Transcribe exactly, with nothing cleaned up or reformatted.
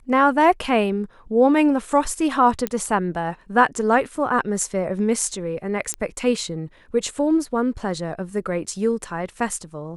Now there came, warming the frosty heart of December, that delightful atmosphere of mystery and expectation which forms one pleasure of the great Yuletide festival.